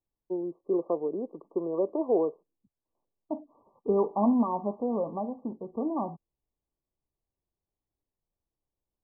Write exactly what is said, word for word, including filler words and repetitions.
o estilo favorito? Porque o meu é terror. Eu amava terror, mas assim, eu tô nova.